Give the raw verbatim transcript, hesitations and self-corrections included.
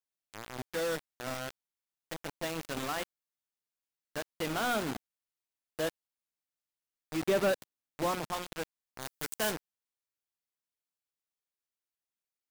I'm sure uh, different things in life that demand that you give it one hundred percent.